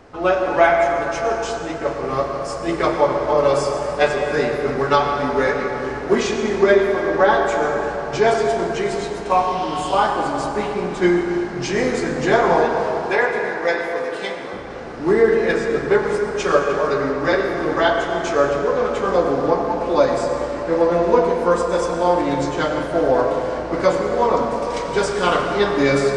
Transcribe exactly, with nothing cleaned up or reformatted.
Let the rapture of the church sneak up on us, sneak up on, on us as a thief, and we're not to be ready. We should be ready for the rapture, just as when Jesus was talking to the disciples and speaking to Jews in general, they're to be ready for the kingdom. We're, as the members of the church, are to be ready for the rapture of the church. And we're going to turn over one more place, and we're going to look at First Thessalonians chapter four, because we want to just kind of end this